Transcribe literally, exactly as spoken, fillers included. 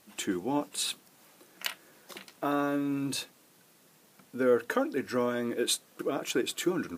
two watts, and they're currently drawing, it's actually it's two hundred